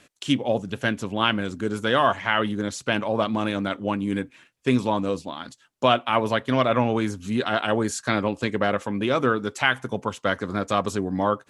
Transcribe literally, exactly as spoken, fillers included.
keep all the defensive linemen as good as they are? How are you going to spend all that money on that one unit? Things along those lines. But I was like, you know what? I don't always view, I, I always kind of don't think about it from the other, the tactical perspective. And that's obviously where Mark